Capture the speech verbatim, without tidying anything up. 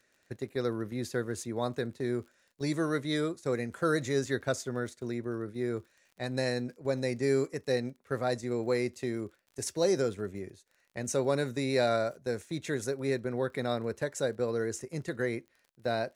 particular review service you want them to leave a review. So it encourages your customers to leave a review. And then when they do, it then provides you a way to display those reviews. And so one of the uh, the features that we had been working on with TechSite Builder is to integrate that